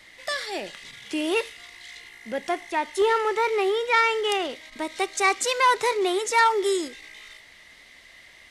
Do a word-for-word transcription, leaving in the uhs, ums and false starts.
है। देव, बतख चाची हम उधर नहीं जाएंगे। बतख चाची मैं उधर नहीं जाऊंगी।